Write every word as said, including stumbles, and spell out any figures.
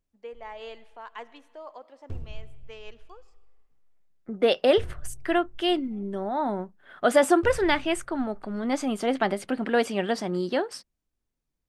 De la elfa. ¿Has visto otros animes de elfos? De elfos, creo que no. O sea, son personajes como comunes en historias fantásticas, por ejemplo, El Señor de los Anillos.